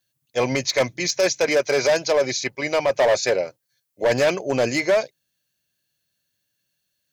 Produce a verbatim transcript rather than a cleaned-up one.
El migcampista estaria tres anys a la disciplina matalassera, guanyant una Lliga